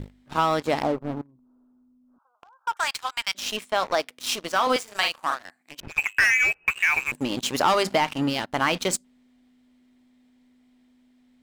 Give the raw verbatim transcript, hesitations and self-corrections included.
apologizing. Probably told me that she felt like she was always in my corner. And she was like, me, and she was always backing me up. And I just